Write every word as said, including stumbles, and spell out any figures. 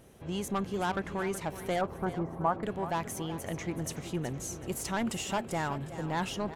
These monkey laboratories have failed to produce marketable vaccines and treatments for humans. It's time to shut down the National